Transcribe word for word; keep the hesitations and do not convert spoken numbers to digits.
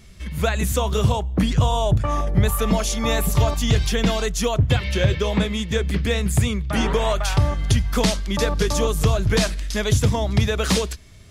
ولی ساقه ها بی آب مثل ماشین اسقاطی کنار جادم که ادامه میده بی بنزین بی باک کی کام میده به جز آلبر نوشته ها میده به خود